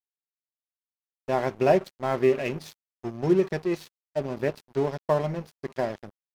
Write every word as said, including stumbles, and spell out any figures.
Daaruit blijkt maar weer eens hoe moeilijk het is om een wet door het parlement te krijgen.